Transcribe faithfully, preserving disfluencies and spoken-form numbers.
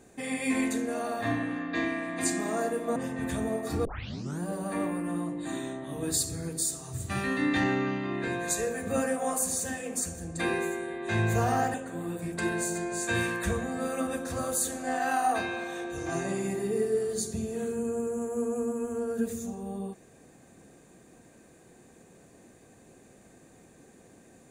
It's mine and mine. Come on close now and I'll whisper it softly. Cause everybody wants to say something different. Find a go of your distance. Come a little bit closer now. The light is beautiful.